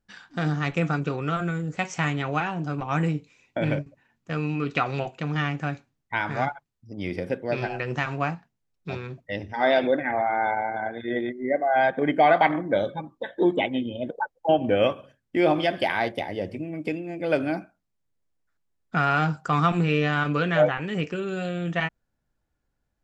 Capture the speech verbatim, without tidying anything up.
Ờ, hai cái phạm trù nó nó khác xa nhau quá thôi bỏ đi. Ừ. Tao chọn một trong hai thôi. Tham quá, À, nhiều sở thích quá ừ, tham. đừng tham quá. Ừ. Ok. Thôi bữa nào à, đi, đi, đi, à, tôi đi coi đá banh cũng được, không chắc tôi chạy nhẹ nhẹ tôi banh cũng không được, chứ không dám chạy chạy giờ chứng chứng cái lưng á. Ờ, còn không thì à, bữa nào rảnh thì cứ ra